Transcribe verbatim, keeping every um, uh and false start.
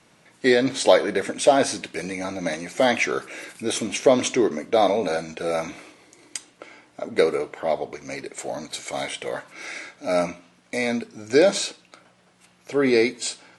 in slightly different sizes depending on the manufacturer. This one's from Stuart McDonald, and um, Godo probably made it for him. It's a five star. Um, and this three eighths